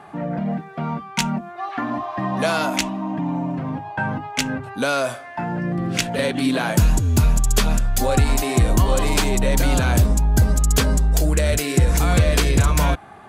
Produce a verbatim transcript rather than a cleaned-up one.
Love, love, they be like, what it is, what it is, they be like, who that is, who that is, I'm on.